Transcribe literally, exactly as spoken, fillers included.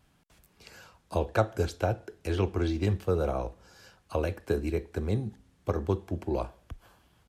El cap d'estat és el president federal, electe directament per vot popular.